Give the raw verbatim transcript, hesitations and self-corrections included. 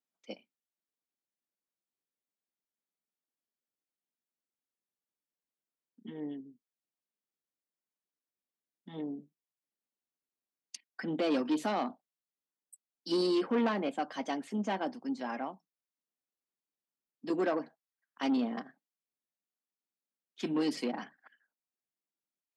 네. 음. 음. 근데 여기서 이 혼란에서 가장 승자가 누군 줄 알아? 누구라고 아니야. 김문수야.